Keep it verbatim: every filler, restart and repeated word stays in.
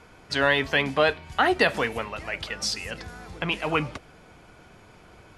or anything, but I definitely wouldn't let my kids see it. I mean, when